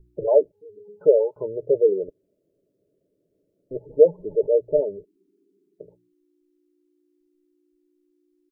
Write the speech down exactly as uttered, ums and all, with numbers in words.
The lights crawl from the pavilion. He suggested that they came.